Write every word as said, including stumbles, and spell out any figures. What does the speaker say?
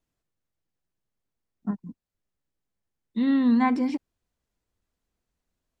嗯，那真是。